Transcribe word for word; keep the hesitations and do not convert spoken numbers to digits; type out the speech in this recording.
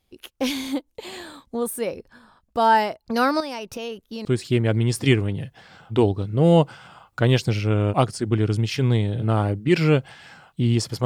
We'll see. But normally I take, you know... В той схеме администрирования долга. Но, конечно же, акции были размещены на бирже, и если посмотреть